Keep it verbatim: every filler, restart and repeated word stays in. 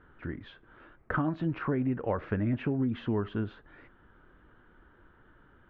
concentrated our financial resources